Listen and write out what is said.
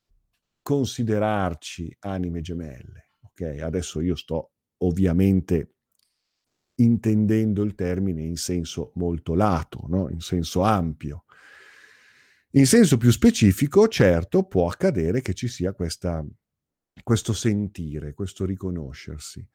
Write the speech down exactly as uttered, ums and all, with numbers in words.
considerarci anime gemelle, ok? Adesso io sto ovviamente intendendo il termine in senso molto lato, no? In senso ampio. In senso più specifico, certo, può accadere che ci sia questa, questo sentire, questo riconoscersi.